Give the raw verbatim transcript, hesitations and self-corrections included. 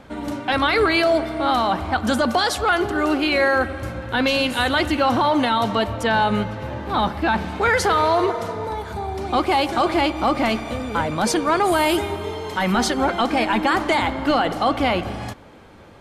Am I real? Oh, hell. Does the bus run through here? I mean, I'd like to go home now, but, um... oh, God. Where's home? Okay, okay, okay. I mustn't run away. I mustn't run... Okay, I got that. Good, okay.